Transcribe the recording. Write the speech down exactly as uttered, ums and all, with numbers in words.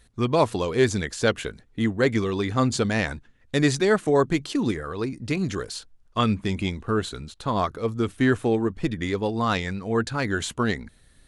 The buffalo is an exception. He regularly hunts a man and is therefore peculiarly dangerous. Unthinking persons talk of the fearful rapidity of a lion or tiger spring.